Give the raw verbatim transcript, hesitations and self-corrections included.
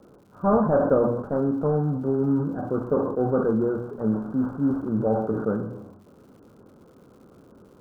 How have the plankton bloom episodes over the years and species evolved different?